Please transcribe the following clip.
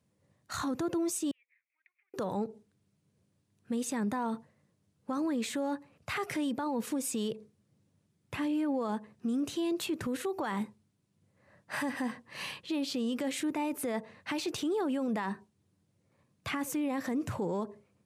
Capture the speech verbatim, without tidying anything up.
好多东西我都不懂。没想到王伟说他可以帮我复习，他约我明天去图书馆。呵呵，认识一个书呆子还是挺有用的。他虽然很土，